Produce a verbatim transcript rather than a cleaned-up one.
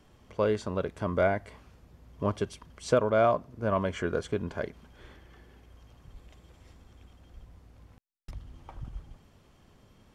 place and let it come back. Once it's settled out, then I'll make sure that's good and tight.